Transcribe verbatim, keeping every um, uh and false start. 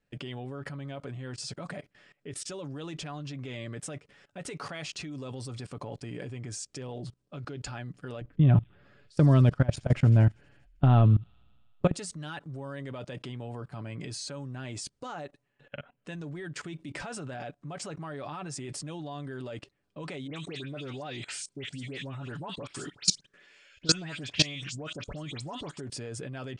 game over coming up, and here it's just like, okay, it's still a really challenging game. It's like, I'd say Crash two levels of difficulty, I think, is still a good time for, like, you know, somewhere on the Crash spectrum there. Um, but just not worrying about that game over coming is so nice. But yeah. then the weird tweak because of that, much like Mario Odyssey, it's no longer like, okay, you don't get another life if you get one hundred Wumpa Fruits. Then they have to change what the point of Wumpa Fruits is, and now they